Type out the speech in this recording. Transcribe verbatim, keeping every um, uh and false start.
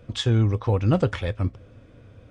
to record another clip and